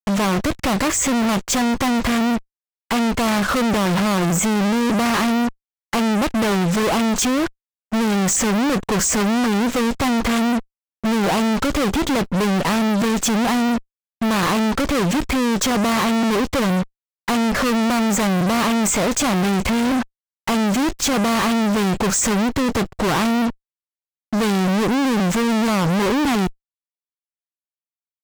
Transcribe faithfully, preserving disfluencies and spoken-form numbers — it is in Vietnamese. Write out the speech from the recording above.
vào tất cả các sinh hoạt trong tăng thân. Anh ta không đòi hỏi gì như ba anh. Anh bắt đầu với anh trước, nhờ sống một cuộc sống mới với tăng thân, nhờ anh có thể thiết lập bình an với chính anh, mà anh có thể viết thư cho ba anh mỗi tuần. Anh không mong rằng ba anh sẽ trả lời thư. Anh viết cho ba anh về cuộc sống tu tập của anh, về những niềm vui nhỏ mỗi ngày.